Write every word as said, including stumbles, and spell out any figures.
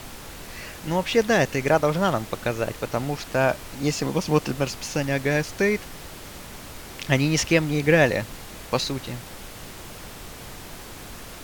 Ну, вообще, да, эта игра должна нам показать, потому что, если мы посмотрим на расписание Ohio State, они ни с кем не играли, по сути.